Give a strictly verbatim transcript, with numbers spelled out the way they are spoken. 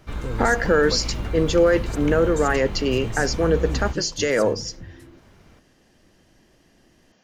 Parkhurst enjoyed notoriety as one of the toughest jails.